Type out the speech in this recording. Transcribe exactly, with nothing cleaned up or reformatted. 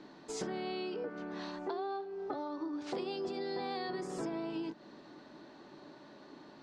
sleep. Oh, oh, things you